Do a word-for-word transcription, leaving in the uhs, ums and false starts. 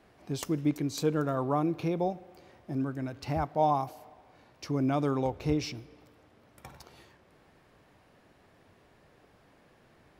This would be considered our run cable, and we're going to tap off to another location.